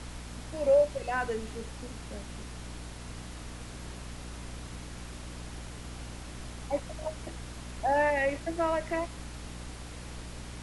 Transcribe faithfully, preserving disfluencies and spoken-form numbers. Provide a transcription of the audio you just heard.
Furou o telhado, a gente viu tudo certo. Aí você fala, é, aí você fala, cara.